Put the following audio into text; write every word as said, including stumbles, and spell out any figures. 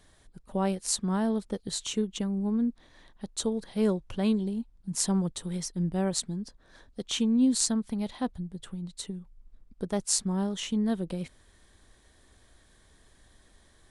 The quiet smile of that astute young woman had told Hale plainly, and somewhat to his embarrassment, that she knew something had happened between the two. But that smile she never gave.